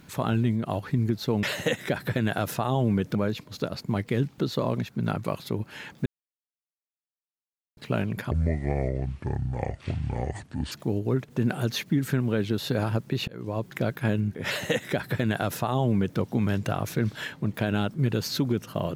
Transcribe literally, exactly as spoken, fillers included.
vor allen Dingen auch hingezogen, gar keine Erfahrung mit, weil ich musste erst mal Geld besorgen. Ich bin einfach so mit kleinen Kamera und dann nach und nach das geholt. Denn als Spielfilmregisseur habe ich überhaupt gar, kein, gar keine Erfahrung mit Dokumentarfilm und keiner hat mir das zugetraut.